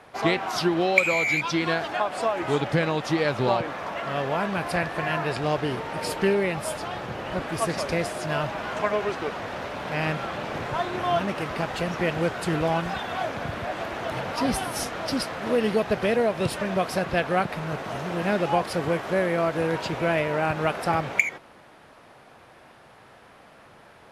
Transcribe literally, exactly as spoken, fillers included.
Gets reward Argentina for the penalty as well. Uh, Juan Martin Fernandez Lobby, experienced fifty-six tests now. Turnover is good. And Heineken Cup champion with Toulon. Just, just really got the better of the Springboks at that ruck. And we know the Boks have worked very hard with Richie Gray around ruck time.